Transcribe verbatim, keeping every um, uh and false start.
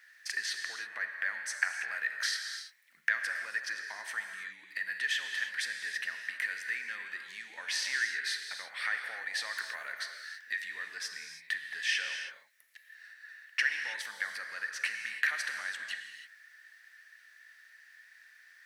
is supported by Bounce Athletics. Bounce Athletics is offering you an additional ten percent discount because they know that you are serious about high-quality soccer products if you are listening to this show. Training balls from Bounce Athletics can be customized with your